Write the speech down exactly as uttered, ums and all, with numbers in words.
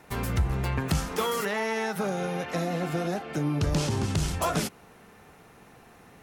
Don't ever, ever let them go.